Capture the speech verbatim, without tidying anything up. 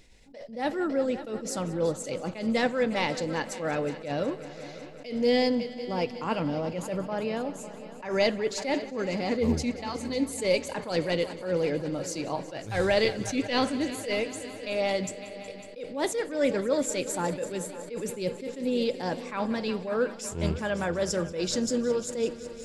Never really focused on real estate. Like I never imagined that's where I would go. And then, like, I don't know, I guess everybody else, I read Rich Dad Poor Dad in two thousand six. I probably read it earlier than most of y'all, but I read it in two thousand six, and it wasn't really the real estate side, but it was, it was the epiphany of how money works and kind of my reservations in real estate.